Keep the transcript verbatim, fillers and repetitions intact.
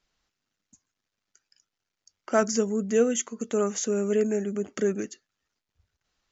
как зовут девочку которая в свое время любит прыгать